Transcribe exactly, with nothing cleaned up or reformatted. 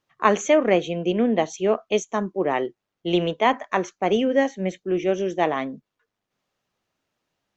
El seu règim d'inundació és temporal, limitat als períodes més plujosos de l'any.